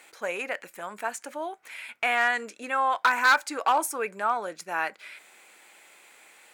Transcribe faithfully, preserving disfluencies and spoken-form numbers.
played at the film festival. And, you know, I have to also acknowledge that